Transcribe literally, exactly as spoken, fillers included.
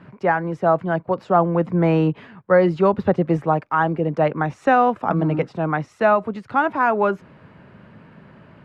down on yourself and you're like, what's wrong with me? Whereas your perspective is like, I'm going to date myself. I'm mm. going to get to know myself, which is kind of how I was